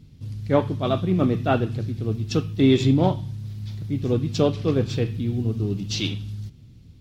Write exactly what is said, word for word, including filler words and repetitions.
che occupa la prima metà del capitolo diciottesimo, capitolo diciotto, versetti uno dodici.